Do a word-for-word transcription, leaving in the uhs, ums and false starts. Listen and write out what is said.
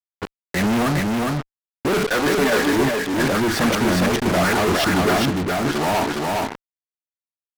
anyone, anyone? What if everything I do, every something I say about how it should be done is wrong, is wrong?